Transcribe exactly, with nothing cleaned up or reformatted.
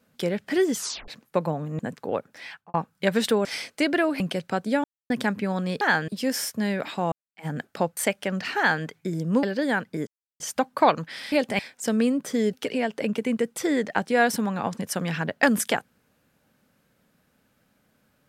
repris på gång när det går. Ja, jag förstår. Det beror enkelt på att jag och Campioni just nu har en pop second hand i Målerian i Stockholm. Helt enkelt. Så min tid helt enkelt inte tid att göra så många avsnitt som jag hade önskat.